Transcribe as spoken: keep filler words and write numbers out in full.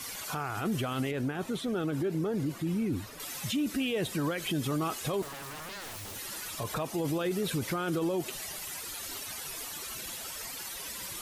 Hi, I'm John Ed Matheson, and a good Monday to you. G P S directions are not total. A couple of ladies were trying to locate